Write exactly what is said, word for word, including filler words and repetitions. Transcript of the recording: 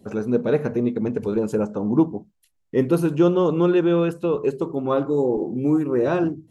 relación de pareja, técnicamente podrían ser hasta un grupo. Entonces yo no, no le veo esto, esto como algo muy real.